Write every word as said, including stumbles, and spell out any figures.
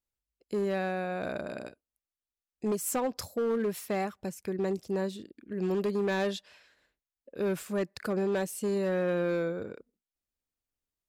Et euh, mais sans trop le faire, parce que le mannequinage, le monde de l'image, euh, faut être quand même assez... Euh,